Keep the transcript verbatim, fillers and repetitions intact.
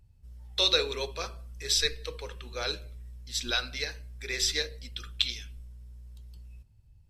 Toda Europa, excepto Portugal, Islandia, Grecia y Turquía.